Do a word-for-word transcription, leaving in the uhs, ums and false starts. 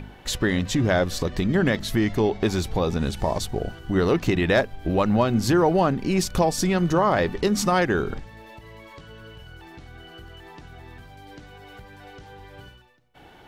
experience you have selecting your next vehicle is as pleasant as possible. We are located at one one zero one East Coliseum Drive in Snyder.